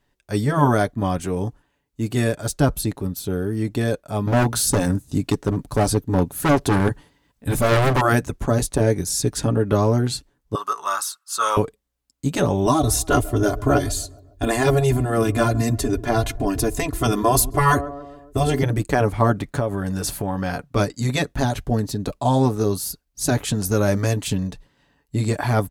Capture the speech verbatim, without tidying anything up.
a Eurorack module, you get a step sequencer, you get a Moog synth, you get the classic Moog filter, and if I remember right, the price tag is six hundred dollars, a little bit less. So you get a lot of stuff for that price. And I haven't even really gotten into the patch points. I think for the most part, those are going to be kind of hard to cover in this format, but you get patch points into all of those sections that I mentioned. You get have